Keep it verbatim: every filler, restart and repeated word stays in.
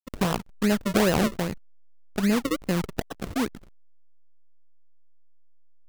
not necessarily on point, but nobody thinks that's the point.